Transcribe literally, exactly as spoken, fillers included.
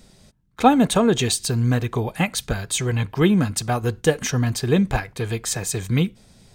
Climatologists and medical experts are in agreement about the detrimental impact of excessive meat